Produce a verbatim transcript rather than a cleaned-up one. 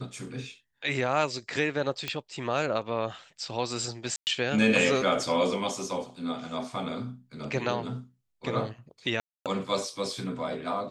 natürlich. Ja, also Grill wäre natürlich optimal, aber zu Hause ist es ein bisschen schwer. Nee, nee, Also klar, zu Hause machst du es auch in einer, einer Pfanne, in der Brühe, genau, ne? genau. Oder? Ja. Und was, was für eine Beilage?